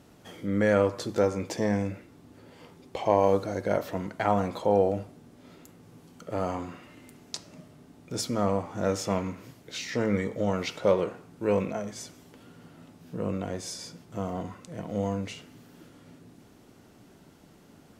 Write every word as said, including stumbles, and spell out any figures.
Male two thousand ten Pog I got from Alan Cole. Um, this male has some extremely orange color, real nice, real nice um, and orange.